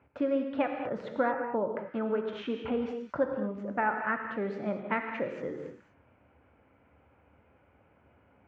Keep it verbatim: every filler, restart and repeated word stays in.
Tilly kept a scrapbook in which she pasted clippings about actors and actresses.